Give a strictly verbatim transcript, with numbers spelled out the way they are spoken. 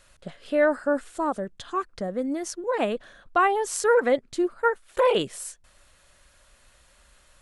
to hear her father talked of in this way by a servant to her face.